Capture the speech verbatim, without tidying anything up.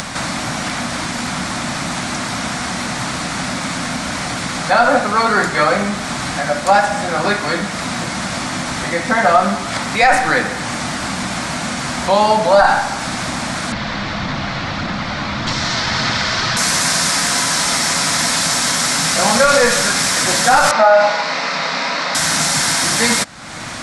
Now that the rotor is going and the flask is in the liquid, we can turn on the aspirator. Full blast. And we'll notice that the stop cost is